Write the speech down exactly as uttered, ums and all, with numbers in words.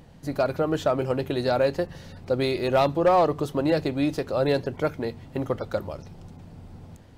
इसी कार्यक्रम में शामिल होने के लिए जा रहे थे, तभी रामपुरा और कुसमनिया के बीच एक अनियंत्रित ट्रक ने इनको टक्कर मार दी।